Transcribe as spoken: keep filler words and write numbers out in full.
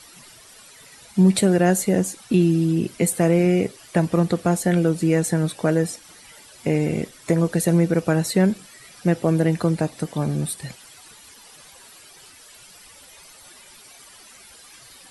Muchas gracias y estaré tan pronto pasen los días en los cuales eh, tengo que hacer mi preparación, me pondré en contacto con usted.